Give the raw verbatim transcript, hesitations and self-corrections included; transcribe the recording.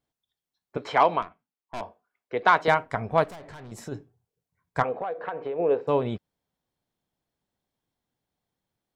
的条码哦，给大家赶快再看一次，赶快看节目的时候你。